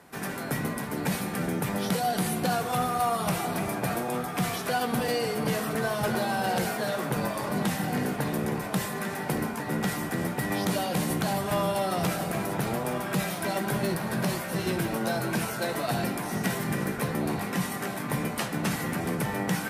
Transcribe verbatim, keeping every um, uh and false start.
танцевать.